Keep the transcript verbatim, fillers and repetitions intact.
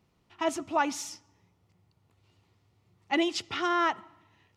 has a place. And each part